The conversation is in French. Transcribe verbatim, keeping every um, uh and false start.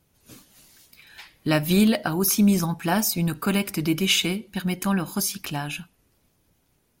La ville a aussi mis en place une collecte des déchets permettant leur recyclage.